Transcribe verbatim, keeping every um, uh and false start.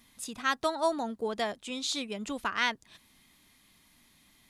其他东欧盟国的军事援助法案。